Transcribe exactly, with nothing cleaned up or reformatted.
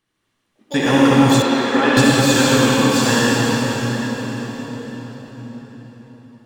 The alchemist rises to the surface.